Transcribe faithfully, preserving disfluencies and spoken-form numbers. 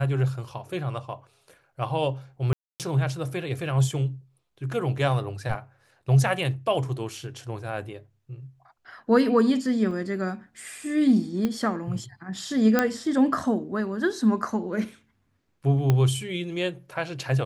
它就是很好，非常的好。然后我们吃龙虾吃的非常也非常凶，就各种各样的龙虾，龙虾店到处都是吃龙虾的店。嗯我以我一直以为这个盱眙小龙嗯，虾是一个是一种口味，我这是什么口味？不不不，盱眙那边它是产小